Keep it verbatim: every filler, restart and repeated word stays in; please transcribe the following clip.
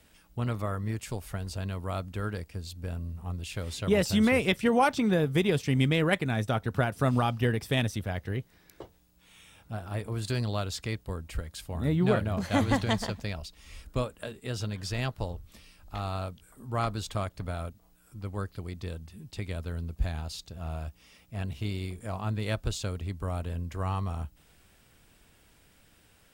One of our mutual friends, I know, Rob Dyrdek, has been on the show several yes, times. Yes, you may. If you're watching the video stream, you may recognize Doctor Pratt from Rob Dyrdek's Fantasy Factory. Uh, I was doing a lot of skateboard tricks for him. Yeah, you no, were. No, I was doing something else. But uh, as an example, uh, Rob has talked about the work that we did together in the past, uh, and he uh, on the episode he brought in drama.